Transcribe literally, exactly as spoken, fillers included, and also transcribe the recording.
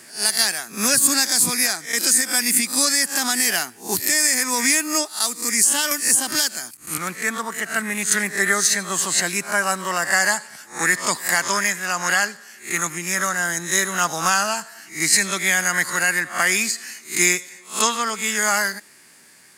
la cara. No es una casualidad. Esto se planificó de esta manera. Ustedes, el gobierno, autorizaron esa plata. No entiendo por qué está el ministro del Interior siendo socialista dando la cara por estos catones de la moral que nos vinieron a vender una pomada diciendo que iban a mejorar el país, que todo lo que ellos hagan